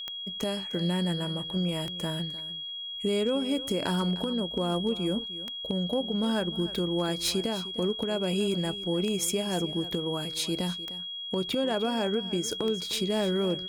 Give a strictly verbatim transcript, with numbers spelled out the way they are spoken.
mita runaana na makumi ataano. Reero hete aha mukono gwa buryo konka ogume aha ruguuto rwa kira orikuraba haihi na poliisi aha ruguuto rwa kira. Otyo oraba aha Ruby's Old Kira Road